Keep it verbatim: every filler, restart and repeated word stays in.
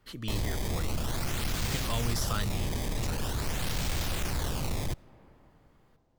to be here for you. You can always find me.